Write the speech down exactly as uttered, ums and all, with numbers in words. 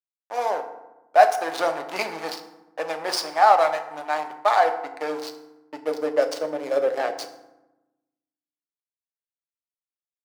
well, that's their zone of genius, and they're missing out on it in the nine to five because, because they've got so many other hats.